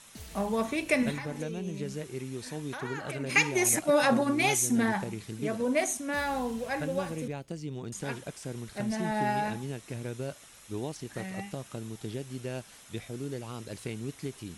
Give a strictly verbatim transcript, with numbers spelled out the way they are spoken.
هو في كان البرلمان الجزائري يصوت بالأغلبية حد اسمه أبو نسمة يا أبو نسمة وقال له المغرب يعتزم إنتاج أكثر من خمسين بالمئة من الكهرباء بواسطة الطاقة المتجددة بحلول العام ألفين وثلاثين.